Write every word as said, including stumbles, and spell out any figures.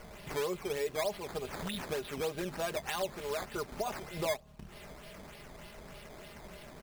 Hiroshi Hayes also for the defense who goes inside to Allison Rector, plus the